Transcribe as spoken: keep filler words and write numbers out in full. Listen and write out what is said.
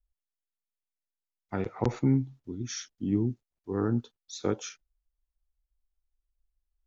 I often wish you weren't such